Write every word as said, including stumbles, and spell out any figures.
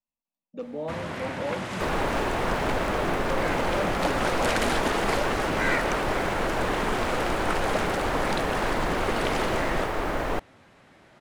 The ball